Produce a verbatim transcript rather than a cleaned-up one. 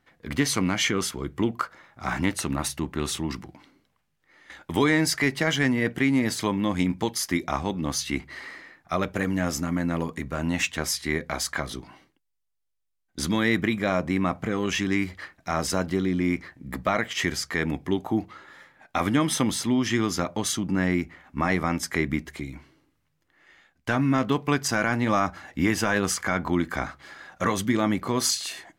kde som našiel svoj pluk a hneď som nastúpil službu. Vojenské ťaženie prinieslo mnohým pocty a hodnosti, ale pre mňa znamenalo iba nešťastie a skazu. Z mojej brigády ma preložili a zadelili k Berkshireskému pluku a v ňom som slúžil za osudnej Majvanskej bitky. Tam ma do pleca ranila jezailská guľka. Rozbila mi kosť